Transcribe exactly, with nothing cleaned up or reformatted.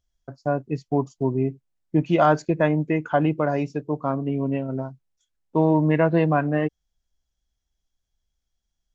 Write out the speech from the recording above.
साथ स्पोर्ट्स को भी, क्योंकि आज के टाइम पे खाली पढ़ाई से तो काम नहीं होने वाला। तो मेरा तो ये मानना है।